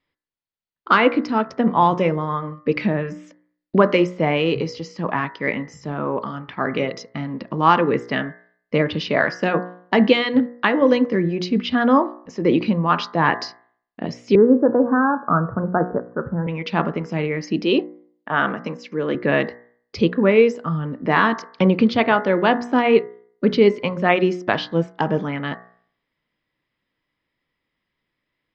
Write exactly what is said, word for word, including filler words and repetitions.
I could talk to them all day long because what they say is just so accurate and so on target, and a lot of wisdom there to share. So again, I will link their YouTube channel so that you can watch that uh, series that they have on twenty-five tips for parenting your child with anxiety or O C D. Um, I think it's really good takeaways on that. And you can check out their website, which is Anxiety Specialists of Atlanta